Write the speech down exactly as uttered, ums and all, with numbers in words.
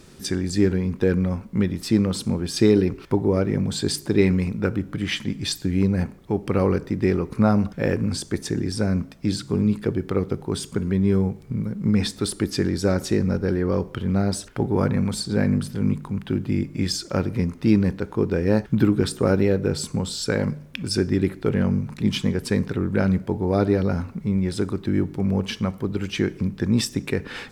Specializirajo interno medicino, smo veseli, pogovarjamo se s tremi, da bi prišli iz tujine opravljati delo k nam. En specializant iz Golnika bi prav tako spremenil mesto specializacije, nadaljeval pri nas. Pogovarjamo se z enim zdravnikom tudi iz Argentine, tako da je. Druga stvar je, da smo se z direktorjem kliničnega centra v Ljubljani pogovarjala in je zagotovil pomoč na področju internistike.